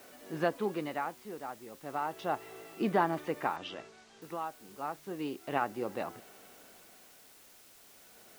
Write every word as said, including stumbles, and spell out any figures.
Za tu generaciju radio pevača i danas se kaže: zlatni glasovi Radio Beograd.